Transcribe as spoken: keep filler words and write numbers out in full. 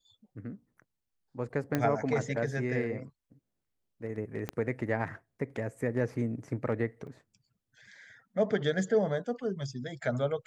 Ujú. ¿Vos qué has pensado Ojalá como que sí hacer que se así te de, dé. de- de- de después de que ya te quedaste allá sin, sin proyectos? No, pues yo en este momento pues me estoy dedicando a lo